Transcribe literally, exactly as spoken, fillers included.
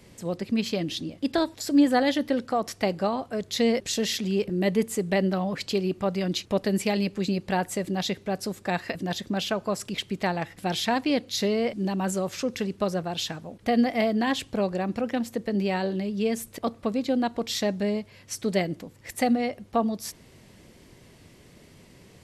złotych miesięcznie. I to w sumie zależy tylko od tego, czy przyszli medycy będą chcieli podjąć potencjalnie później pracę w naszych placówkach, w naszych marszałkowskich szpitalach w Warszawie, czy na Mazowszu, czyli poza Warszawą. Ten nasz program, program stypendialny jest odpowiedzią na potrzeby studentów. Chcemy pomóc